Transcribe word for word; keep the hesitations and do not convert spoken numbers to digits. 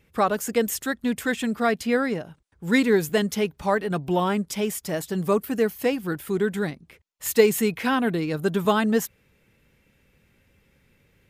Products against strict nutrition criteria. Readers then take part in a blind taste test and vote for their favorite food or drink. Stacey Connerty of the Divine Miss